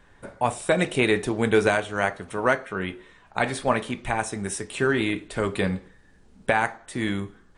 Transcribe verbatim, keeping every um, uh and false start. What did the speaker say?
authenticated to Windows Azure Active Directory, I just want to keep passing the security token back to